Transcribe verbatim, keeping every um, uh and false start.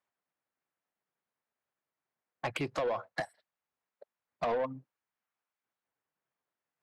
أكيد طبعًا. هو